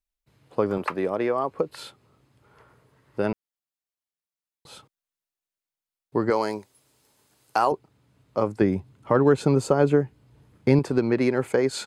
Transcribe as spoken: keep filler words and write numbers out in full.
Plug them to the audio outputs. Then we're going out of the hardware synthesizer into the MIDI interface